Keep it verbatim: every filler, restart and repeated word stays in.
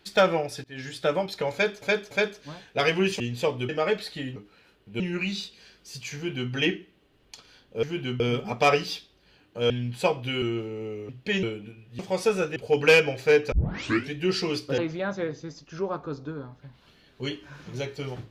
juste avant, c'était juste avant, puisqu'en fait, en fait, en fait ouais. la révolution est une sorte de démarré, puisqu'il y a une de pénurie, si tu veux, de blé, euh, tu veux, de, euh, à Paris, euh, une sorte de... pénurie de... française a des problèmes, en fait, c'est deux choses. C'est bien, c'est toujours à cause d'eux, en fait. Oui, exactement.